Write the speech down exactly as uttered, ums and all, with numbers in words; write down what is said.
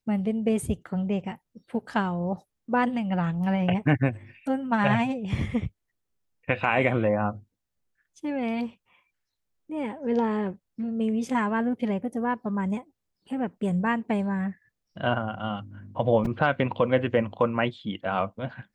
เหมือนเป็นเบสิกของเด็กอะภูเขาบ้านหนึ่งหลังอะไรเงี้ยต้นไม้ คล้ายๆกันเลยครับใช่ไหมเนี่ยเวลามีวิชาวาดรูปทีไรก็จะวาดประมาณเนี้ยแค่แบบเปลี่ยนบ้านไปมาอ่าอ่าของผมถ้าเป็นคนก็จะเป็นคนไม้ขีดอะครับ